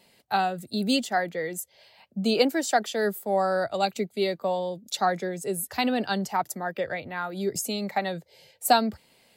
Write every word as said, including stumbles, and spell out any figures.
of E V chargers. The infrastructure for electric vehicle chargers is kind of an untapped market right now. You're seeing kind of some